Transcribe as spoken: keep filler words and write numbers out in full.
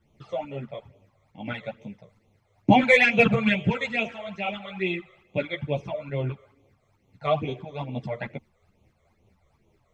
ఉండాలి పాపం అమాయకత్వంతో. పవన్ కళ్యాణ్ తరఫున మేము పోటీ చేస్తామని చాలా మంది పరిగెట్టుకు వస్తూ ఉండేవాళ్ళు. కాపులు ఎక్కువగా ఉన్న చోట